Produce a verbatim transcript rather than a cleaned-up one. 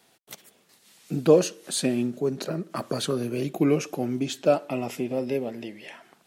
Dos se encuentran a paso de vehículos con vista a la ciudad de Valdivia.